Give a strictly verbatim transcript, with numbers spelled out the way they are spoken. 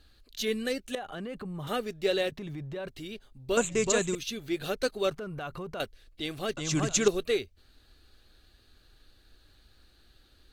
चेन्नईतल्या अनेक महाविद्यालयातील विद्यार्थी बस डेच्या दिवशी विघातक वर्तन दाखवतात तेव्हा चिडचिड होते.